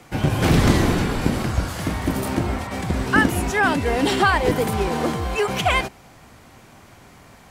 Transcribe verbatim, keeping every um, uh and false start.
I'm stronger and hotter than you. You can't...